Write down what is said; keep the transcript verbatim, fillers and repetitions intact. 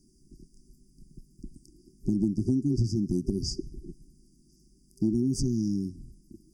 El veinticinco al sesenta y tres. Y vamos a